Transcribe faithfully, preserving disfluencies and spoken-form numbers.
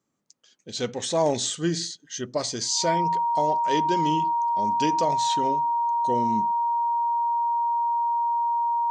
Et c'est pour ça en Suisse, j'ai passé cinq ans et demi en détention comme